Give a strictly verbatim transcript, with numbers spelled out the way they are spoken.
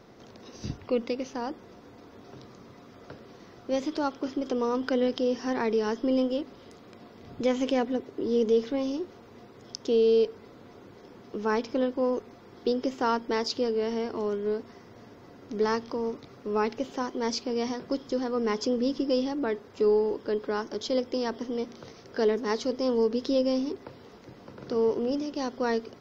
कुर्ते के साथ। वैसे तो आपको इसमें तमाम कलर के हर आइडियाज़ मिलेंगे, जैसे कि आप लोग ये देख रहे हैं कि वाइट कलर को पिंक के साथ मैच किया गया है और ब्लैक को वाइट के साथ मैच किया गया है। कुछ जो है वो मैचिंग भी की गई है, बट जो कंट्रास्ट अच्छे लगते हैं आपस में कलर मैच होते हैं वो भी किए गए हैं। तो उम्मीद है कि आपको